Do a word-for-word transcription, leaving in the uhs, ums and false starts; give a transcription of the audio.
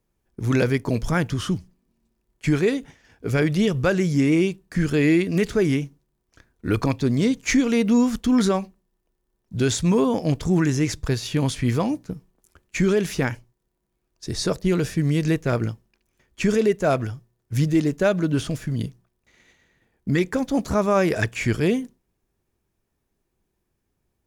Vous l'avez compris tout sous. Curer va lui dire balayer, curer, nettoyer. Le cantonnier cure les douves tout le ans. De ce mot, on trouve les expressions suivantes. Curer le fien, c'est sortir le fumier de l'étable. Curer l'étable, vider l'étable de son fumier. Mais quand on travaille à curer,